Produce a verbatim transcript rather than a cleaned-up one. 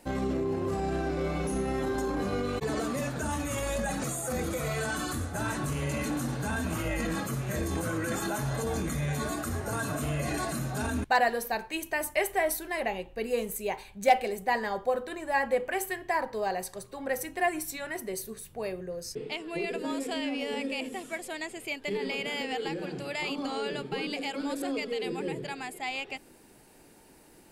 Para los artistas esta es una gran experiencia, ya que les dan la oportunidad de presentar todas las costumbres y tradiciones de sus pueblos. Es muy hermoso debido a que estas personas se sienten alegres de ver la cultura y todos los bailes hermosos que tenemos nuestra Masaya. Que